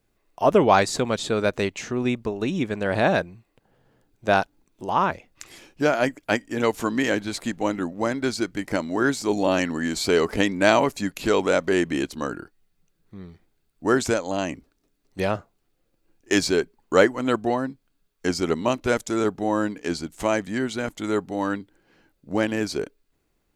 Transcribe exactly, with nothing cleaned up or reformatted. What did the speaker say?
otherwise so much so that they truly believe in their head that lie. Yeah, I, I, you know, for me, I just keep wondering, when does it become, where's the line where you say, okay, now if you kill that baby, it's murder? Hmm. Where's that line? Yeah. Is it right when they're born? Is it a month after they're born? Is it five years after they're born? When is it?